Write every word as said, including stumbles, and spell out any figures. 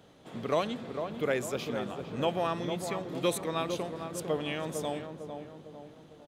Broń, która jest zasilana nową amunicją, doskonalszą, spełniającą